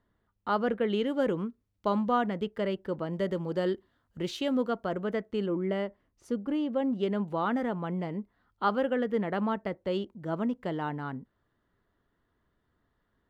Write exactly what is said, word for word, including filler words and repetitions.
அவர்களிருவரும் பம்பா நதிக்கரைக்கு வந்தது முதல் ரிஷ்யமுக பர்வதத்திலுள்ள சுக்ரீவன் எனும் வானர மன்னன் அவர்களது நடமாட்டத்தை கவனிக்கலானான்.